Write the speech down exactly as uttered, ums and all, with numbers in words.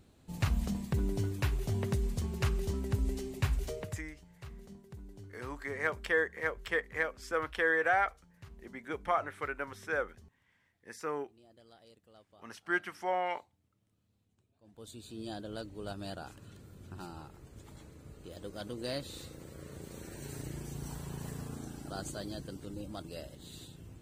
Who can help carry, help carry, help seven carry it out? They'd be good partners for the number seven. And so, on the spiritual form, komposisinya adalah gula merah. Nah, diaduk-aduk guys. Rasanya tentu nikmat guys.